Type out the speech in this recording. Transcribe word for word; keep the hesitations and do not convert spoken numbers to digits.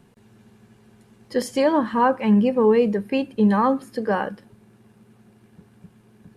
To steal a hug and give away the feet in alms to God.